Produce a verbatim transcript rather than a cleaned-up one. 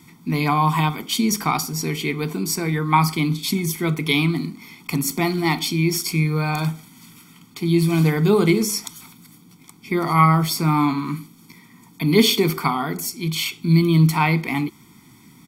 They all have a cheese cost associated with them, so your mouse gains cheese throughout the game and can spend that cheese to uh, to use one of their abilities. Here are some initiative cards, each minion type and